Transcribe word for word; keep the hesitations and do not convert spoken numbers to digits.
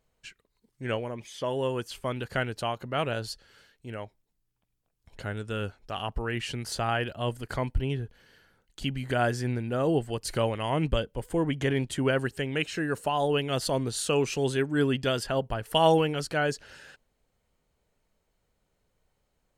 you know, when I'm solo, it's fun to kind of talk about as, you know, kind of the, the operations side of the company to keep you guys in the know of what's going on. But before we get into everything, make sure you're following us on the socials. It really does help by following us, guys.